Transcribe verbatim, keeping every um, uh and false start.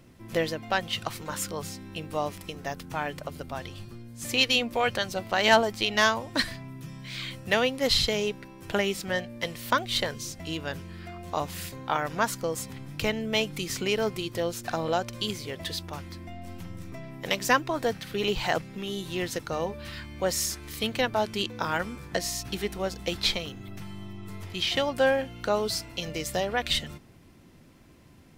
There's a bunch of muscles involved in that part of the body. See the importance of biology now? Knowing the shape, placement, and functions even of our muscles can make these little details a lot easier to spot. An example that really helped me years ago was thinking about the arm as if it was a chain. The shoulder goes in this direction.